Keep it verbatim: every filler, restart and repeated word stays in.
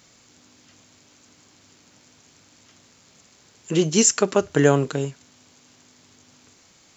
редиска под пленкой